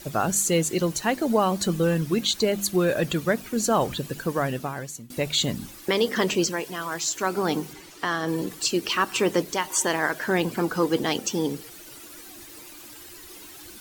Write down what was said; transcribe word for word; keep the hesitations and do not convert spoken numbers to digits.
of us says it'll take a while to learn which deaths were a direct result of the coronavirus infection. Many countries right now are struggling um, to capture the deaths that are occurring from COVID nineteen.